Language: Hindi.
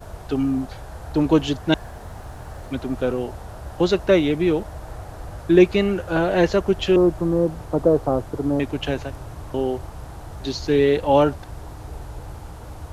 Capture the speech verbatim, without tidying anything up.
तुम तुमको जितना में तुम करो, हो सकता है ये भी हो, लेकिन ऐसा कुछ तुम्हें पता है शास्त्र में कुछ ऐसा हो जिससे और